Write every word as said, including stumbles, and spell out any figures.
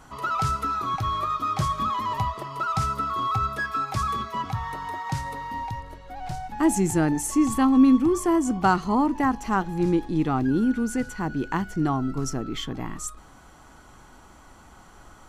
عزیزان، سیزدهمین روز از بهار در تقویم ایرانی روز طبیعت نامگذاری شده است.